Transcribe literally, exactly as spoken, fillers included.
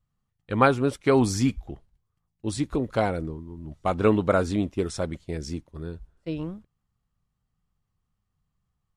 É mais ou menos o que é o Zico. O Zico é um cara, no, no padrão do Brasil inteiro, sabe quem é Zico, né? Sim.